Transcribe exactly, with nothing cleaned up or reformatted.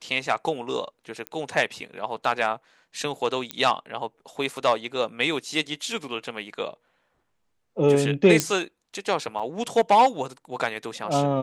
天下共乐，就是共太平，然后大家生活都一样，然后恢复到一个没有阶级制度的这么一个，就是类似这叫什么乌托邦，我我感觉都像是。嗯、